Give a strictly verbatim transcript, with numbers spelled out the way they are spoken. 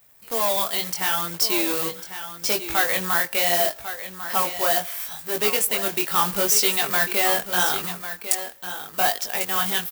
people in town to take part in market, help with. The biggest thing would be composting at market, um, but I know a handful